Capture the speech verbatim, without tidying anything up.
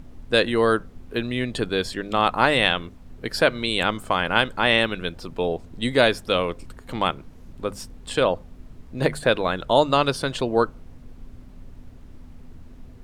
that you're immune to this. You're not. I am. Except me, I'm fine. I'm I am invincible. You guys, though, come on. Let's chill. Next headline. All non-essential work